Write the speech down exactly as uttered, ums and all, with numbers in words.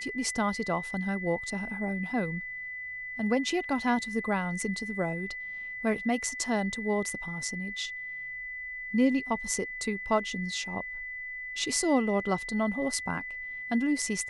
immediately started off on her walk to her own home, and when she had got out of the grounds into the road, where it makes a turn towards the parsonage, nearly opposite to Podgens' shop, she saw Lord Lufton on horseback, and Lucy